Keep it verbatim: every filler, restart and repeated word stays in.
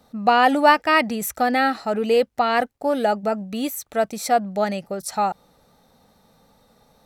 बालुवाका ढिस्कनाहरूले पार्कको लगभग बिस प्रतिशत बनेको छ।